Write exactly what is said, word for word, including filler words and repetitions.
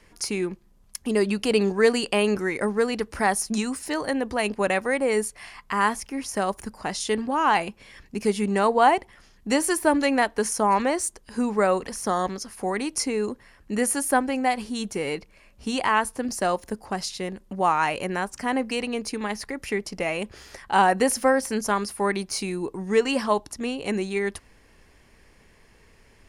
to, you know, you getting really angry or really depressed, you fill in the blank, whatever it is, ask yourself the question, why? Because you know what? This is something that the psalmist who wrote Psalms forty-two, this is something that he did. He asked himself the question, why? And that's kind of getting into my scripture today. Uh, this verse in Psalms forty-two really helped me in the year